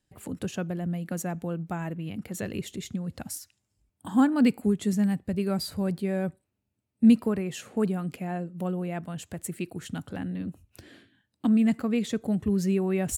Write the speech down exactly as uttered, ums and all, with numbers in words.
legfontosabb eleme igazából bármilyen kezelést is nyújtasz. A harmadik kulcsüzenet pedig az, hogy mikor és hogyan kell valójában specifikusnak lennünk. Aminek a végső konklúziója